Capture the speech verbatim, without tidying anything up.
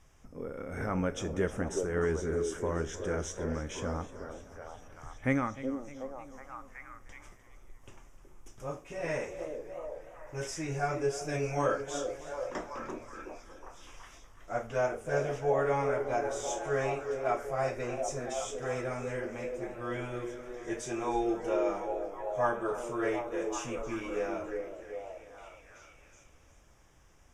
how much a difference there is as far as dust in my shop. Hang on. Okay, let's see how this thing works. I've got a feather board on, I've got a straight, about five eighths inch straight on there to make the groove. It's an old uh, Harbor Freight, uh, cheapy uh,